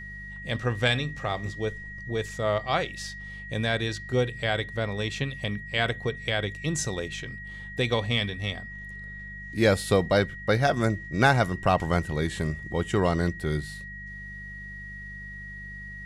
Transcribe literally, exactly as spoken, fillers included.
and preventing problems with, with uh, ice, and that is good attic ventilation and adequate attic insulation. They go hand in hand. Yes, so by by having not having proper ventilation, what you run into is